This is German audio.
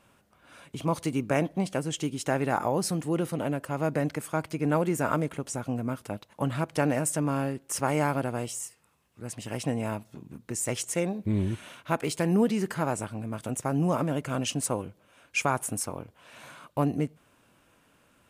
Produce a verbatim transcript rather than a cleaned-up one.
Ich mochte die Band nicht, also stieg ich da wieder aus und wurde von einer Coverband gefragt, die genau diese Army-Club-Sachen gemacht hat. Und habe dann erst einmal zwei Jahre, da war ich, lass mich rechnen, ja, bis sechzehn, mhm. habe ich dann nur diese Coversachen gemacht. Und zwar nur amerikanischen Soul, schwarzen Soul. Und mit